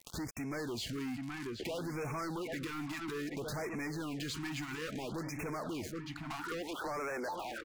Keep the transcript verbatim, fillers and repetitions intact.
fifty metres. We go to the homework to go and get the, the tape measure and just measure it out, mate. What did you come up with? What did you come up with? It was one of them.